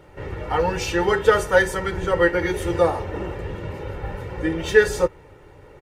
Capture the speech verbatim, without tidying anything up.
आणि म्हणून शेवटच्या स्थायी समितीच्या बैठकीत सुद्धा तीनशे